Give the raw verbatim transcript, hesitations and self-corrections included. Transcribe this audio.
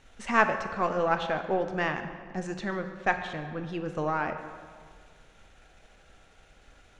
It was habit to call Elisha old man as a term of affection when he was alive.